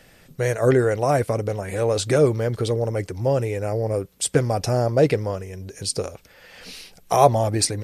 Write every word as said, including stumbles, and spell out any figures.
Man, earlier in life, I'd have been like, hell, let's go, man, because I want to make the money and I want to spend my time making money and, and stuff. I'm obviously